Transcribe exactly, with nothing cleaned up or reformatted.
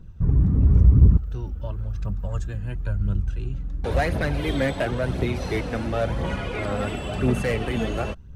तो ऑलमोस्ट हम पहुंच गए हैं टर्मिनल थ्री। तो गाइस फाइनली मैं terminal three get number two से एंट्री लूँगा।